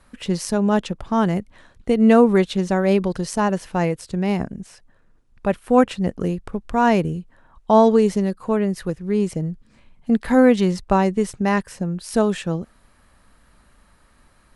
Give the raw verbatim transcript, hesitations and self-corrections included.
encroaches so much upon it that no riches are able to satisfy its demands. But fortunately, propriety, always in accordance with reason, encourages by this maxim social